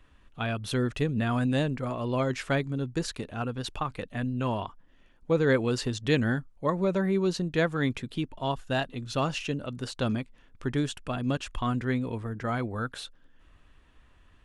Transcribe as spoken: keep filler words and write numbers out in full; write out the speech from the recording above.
I observed him now and then draw a large fragment of biscuit out of his pocket and gnaw, whether it was his dinner or whether he was endeavoring to keep off that exhaustion of the stomach produced by much pondering over dry works.